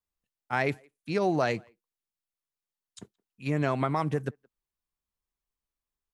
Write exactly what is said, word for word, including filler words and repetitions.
I feel like, you know, my mom did the